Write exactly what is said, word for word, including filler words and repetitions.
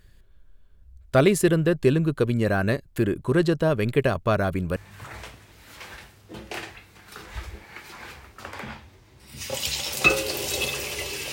தலைசிறந்த தெலுங்கு கவிஞரான திரு குரஜதா வெங்கட அப்பாராவின் வரி